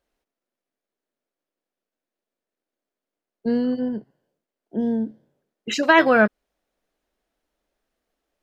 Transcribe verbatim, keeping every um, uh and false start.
嗯嗯，是外国人。